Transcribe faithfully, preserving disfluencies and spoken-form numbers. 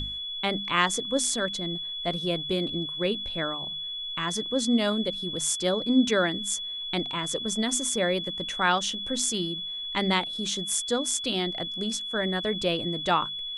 And as it was certain that he had been in great peril, as it was known that he was still in durance, and as it was necessary that the trial should proceed, and that he should still stand at least for another day in the dock,